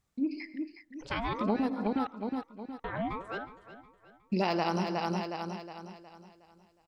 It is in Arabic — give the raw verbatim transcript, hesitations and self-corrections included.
لا لا انا لا انا لا انا لا انا